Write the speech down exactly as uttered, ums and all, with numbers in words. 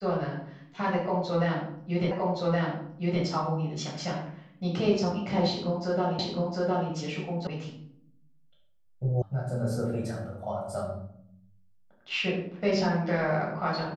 作呢，它的工作量有点工作量有点超乎你的想象。你可以从一开始工作到你始工作到你结束工作为停，哇，那真的是非常的夸张。是非常的夸张。